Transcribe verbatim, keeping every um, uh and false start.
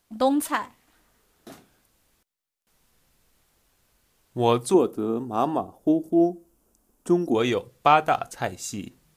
冬菜。我做得马马虎虎，中国有八大菜系。